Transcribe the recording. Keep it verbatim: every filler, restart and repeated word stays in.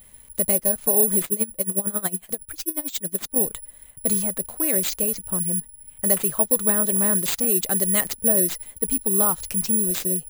The beggar, for all his limp in one eye, had a pretty notion of the sport, but he had the queerest gait upon him, and as he hobbled round and round the stage under Nat's blows, the people laughed continuously.